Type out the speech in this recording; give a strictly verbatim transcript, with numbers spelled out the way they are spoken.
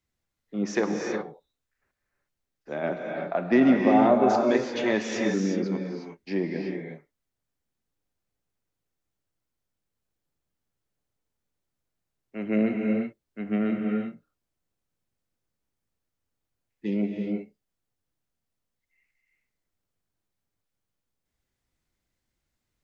Encerrou. Certo? A derivadas, como é que tinha sido mesmo? Diga, diga. Uhum, uhum, uhum. Sim.